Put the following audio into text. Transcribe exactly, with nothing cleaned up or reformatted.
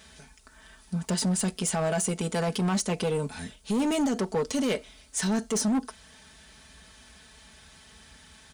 私もさっき触らせていただきましたけれども、はい、平面だとこう手で触ってその